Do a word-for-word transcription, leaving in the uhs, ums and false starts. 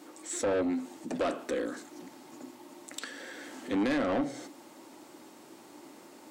foam butt there. And now